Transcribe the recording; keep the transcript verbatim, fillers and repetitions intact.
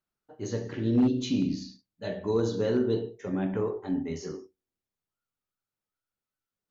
is a creamy cheese that goes well with tomato and basil.